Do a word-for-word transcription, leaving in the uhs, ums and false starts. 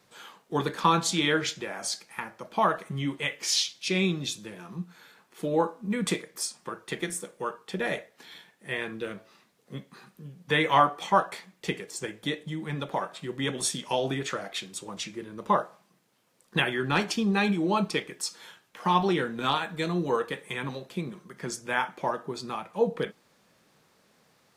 or the concierge desk at the park, and you exchange them for new tickets, for tickets that work today. And uh, they are park tickets. They get you in the park. You'll be able to see all the attractions once you get in the park. Now, your nineteen ninety-one tickets probably are not going to work at Animal Kingdom because that park was not open.